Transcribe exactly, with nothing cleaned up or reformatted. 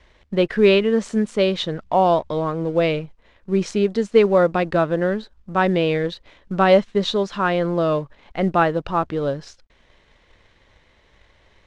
They created a sensation all along the way, received as they were by governors, by mayors, by officials high and low, and by the populace.